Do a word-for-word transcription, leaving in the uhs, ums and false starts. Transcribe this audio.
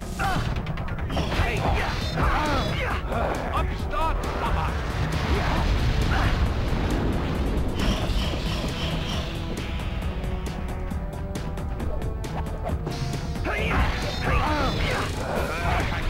Opstart, Mama!